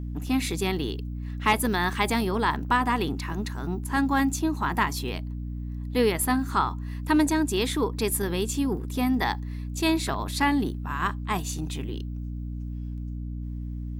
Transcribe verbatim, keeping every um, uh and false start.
两天时间里，孩子们还将游览八达岭长城，参观清华大学。六月三号，他们将结束这次为期五天的牵手山里娃爱心之旅。